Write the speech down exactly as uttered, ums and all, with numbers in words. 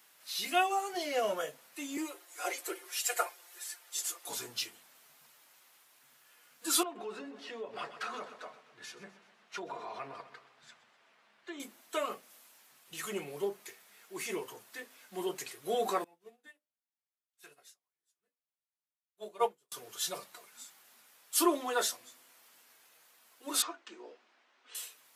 違わねえよお前っていうやり取りをしてたんですよ、実は午前中に。でその午前中は全くだったんですよね。評価が上がらなかったんですよ。で一旦陸に戻ってお昼を取って戻ってきて午後からの分で連れ出したわけですよね。午後からもそのことしなかったわけです。それを思い出したんです。俺さっきを